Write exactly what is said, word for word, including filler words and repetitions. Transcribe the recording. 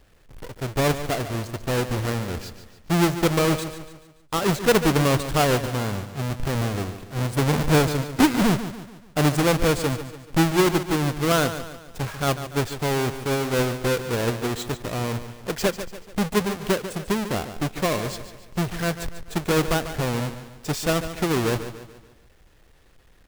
For God's categories, the player behind this. He is the most, uh, he's got to be the most tired man in the Premier League. And he's the one person, and he's the one person who would have been glad to have this whole furlough bit where everybody stuck it on, except he didn't get to do that because he had to go back home to South Korea